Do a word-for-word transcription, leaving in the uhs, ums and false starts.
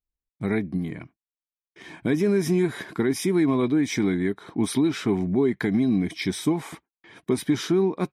родне. Один из них, красивый молодой человек, услышав бой каминных часов, поспешил